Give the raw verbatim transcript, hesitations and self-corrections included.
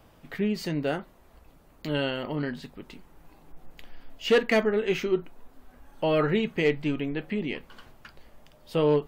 decrease in the uh, owner's equity. Share capital issued or repaid during the period. So